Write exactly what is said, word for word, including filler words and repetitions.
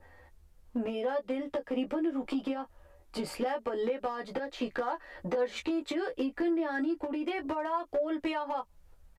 मेरा दिल तकरीबन रुकी गया जिसलै बल्लेबाज दा छीका दर्शकें च इक ञ्याणी कुड़ी दे बड़ा कोल पेआ हा।